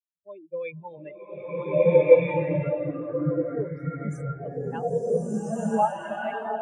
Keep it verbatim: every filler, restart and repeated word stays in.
point going home. It,